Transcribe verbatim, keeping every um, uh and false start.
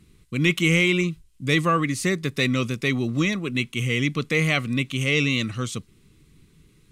With Nikki Haley, they've already said that they know that they will win with Nikki Haley, but they have Nikki Haley and her support